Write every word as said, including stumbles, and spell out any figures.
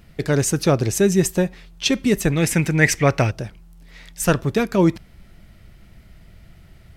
pe care să ți-o adresezi este ce piețe noi sunt neexploatate. S-ar putea ca uit-